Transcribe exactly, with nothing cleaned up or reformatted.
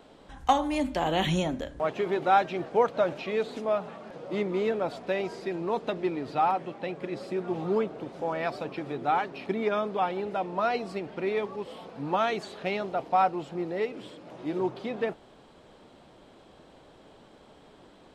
aumentar a renda. Uma atividade importantíssima e Minas tem se notabilizado, tem crescido muito com essa atividade, criando ainda mais empregos, mais renda para os mineiros e no que depende